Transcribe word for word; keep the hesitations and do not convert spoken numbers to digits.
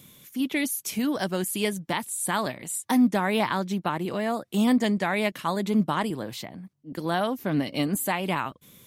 features two of Osea's best sellers, Undaria Algae Body Oil and Undaria Collagen Body Lotion. Glow from the inside out.